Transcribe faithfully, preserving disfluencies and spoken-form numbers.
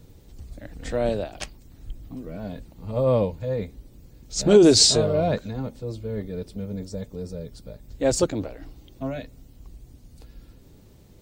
There, try that. All right. Oh, hey. Smooth as silk. All right. Now it feels very good. It's moving exactly as I expect. Yeah, it's looking better. All right.